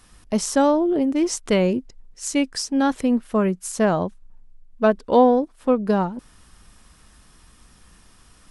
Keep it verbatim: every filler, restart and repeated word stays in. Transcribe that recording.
A soul in this state seeks nothing for itself, but all for God.